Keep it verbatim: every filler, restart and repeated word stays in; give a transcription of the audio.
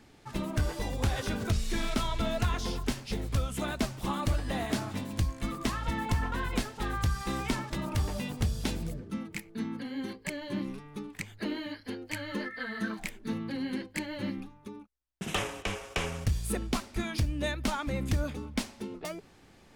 C'est pas que je n'aime pas mes vieux,